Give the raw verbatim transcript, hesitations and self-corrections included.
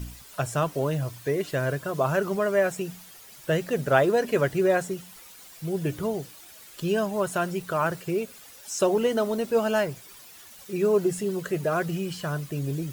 असां पोएं हफ़्ते शहर खां ॿाहिरि घुमण वियासीं, त हिक ड्राइवर खे वठी वियासीं। मूं ॾिठो कीअं हू असांजी कार खे सवले नमूने पियो हलाए। इहो ॾिसी मूंखे ॾाढी शांती मिली।